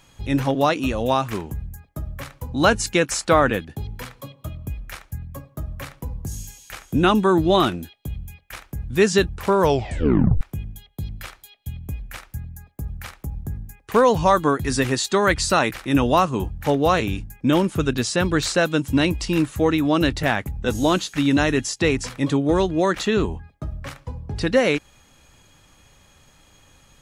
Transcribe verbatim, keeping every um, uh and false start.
in Hawaii, Oahu. Let's get started. Number one. Visit Pearl. Pearl Harbor is a historic site in Oahu, Hawaii, known for the December seventh nineteen forty-one attack that launched the United States into World War Two. Today,